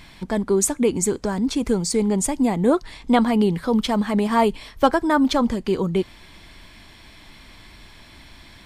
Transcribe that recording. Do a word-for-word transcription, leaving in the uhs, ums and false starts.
Căn cứ xác định dự toán chi thường xuyên ngân sách nhà nước năm hai nghìn không trăm hai mươi hai và các năm trong thời kỳ ổn định.